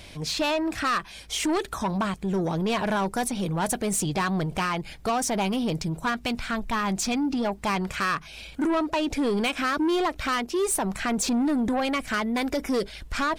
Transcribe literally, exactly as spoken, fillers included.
เช่นค่ะชุดของบาทหลวงเนี่ยเราก็จะเห็นว่าจะเป็นสีดำเหมือนกันก็แสดงให้เห็นถึงความเป็นทางการเช่นเดียวกันค่ะรวมไปถึงนะคะมีหลักฐานที่สำคัญชิ้นหนึ่งด้วยนะคะนั่นก็คือภาพ